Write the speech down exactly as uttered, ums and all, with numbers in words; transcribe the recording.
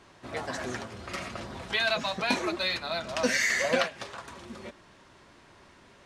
¿Qué estás tú? Piedra, papel, proteína, venga, vale.